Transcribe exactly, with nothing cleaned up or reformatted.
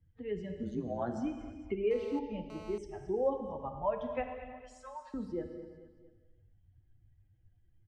trezentos e onze, trecho entre Pescador, Nova Módica e São José.